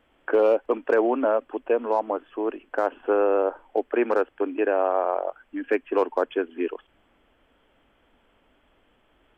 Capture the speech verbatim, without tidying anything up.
că împreună putem lua măsuri ca să oprim răspândirea infecțiilor cu acest virus.